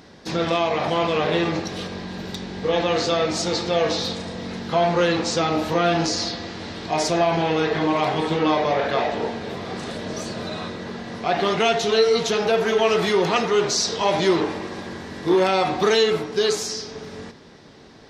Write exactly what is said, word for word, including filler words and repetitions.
Bismillah ar-Rahman ar-Rahim. Brothers and sisters, comrades and friends, Assalamu alaikum wa rahmatullahi wa barakatuh. I congratulate each and every one of you, hundreds of you, who have braved this